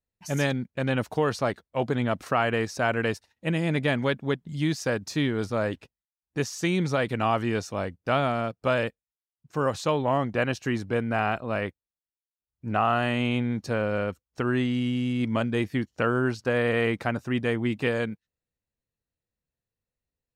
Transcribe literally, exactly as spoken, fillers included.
And then, and then of course, like opening up Fridays, Saturdays. And, and again, what, what you said too is like, this seems like an obvious, like, duh, but for so long, dentistry's been that like nine to three, Monday through Thursday, kind of three day weekend.